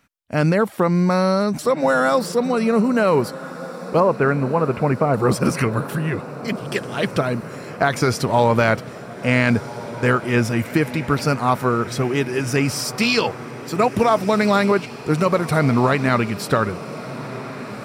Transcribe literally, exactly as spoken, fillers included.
And they're from uh, somewhere else, somewhere, you know, who knows? Well, if they're in the one of the twenty-five, Rosetta's going to work for you. And you get lifetime access to all of that. And there is a fifty percent offer, so it is a steal. So don't put off learning language. There's no better time than right now to get started.